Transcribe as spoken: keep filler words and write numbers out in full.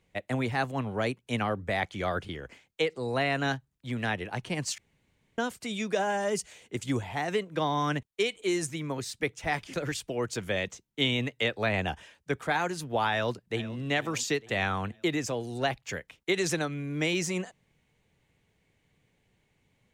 And we have one right in our backyard here. Atlanta United. I can't stress enough to you guys. If you haven't gone, it is the most spectacular sports event in Atlanta. The crowd is wild. They never sit down. It is electric. It is an amazing